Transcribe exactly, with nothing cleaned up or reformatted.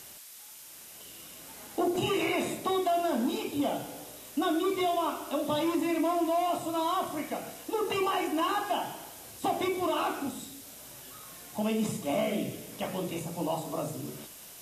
O que restou da Namíbia? Namíbia é, uma, é um país irmão nosso na África. Não tem mais nada. Só tem buracos. Como eles querem que aconteça com o nosso Brasil.